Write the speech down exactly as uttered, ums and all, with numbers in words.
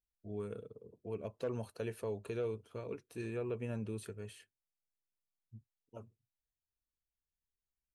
و... والأبطال مختلفة وكده، فقلت يلا بينا ندوس يا باشا. طب